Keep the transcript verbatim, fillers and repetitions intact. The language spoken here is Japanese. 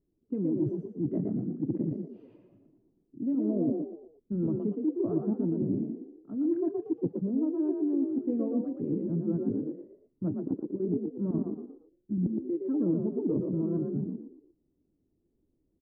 でもみたいな繰り返し。でも、うんまあ、結局は多分ね、アメリカって結構共働きの家庭が多くて、なんとなく、まあ、上に、まあ、うん、で多分ほとんどはそのなんですね。